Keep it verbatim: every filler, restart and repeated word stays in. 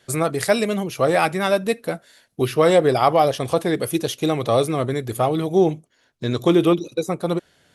متوازنة بيخلي منهم شوية قاعدين على الدكة، وشوية بيلعبوا علشان خاطر يبقى في تشكيلة متوازنة ما بين الدفاع والهجوم، لأن كل دول أساسا كانوا